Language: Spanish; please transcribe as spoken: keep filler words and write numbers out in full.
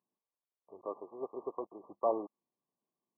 Entonces, ese creo que fue el principal